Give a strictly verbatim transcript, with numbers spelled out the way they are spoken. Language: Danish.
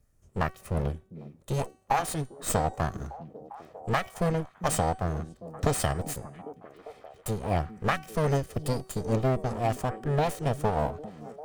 magtfulde. De er også sårbare. Magtfulde og sårbare på samme tid. De er magtfulde, fordi de i løbet af forbløffende få år